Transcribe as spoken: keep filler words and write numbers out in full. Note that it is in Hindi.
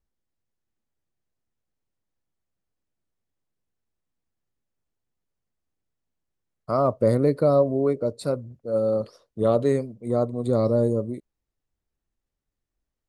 हाँ, पहले का वो एक अच्छा अ, यादें याद मुझे आ रहा है अभी।